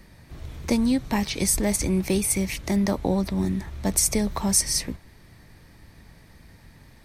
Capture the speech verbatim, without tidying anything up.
The new patch is less invasive than the old one, but still causes regret.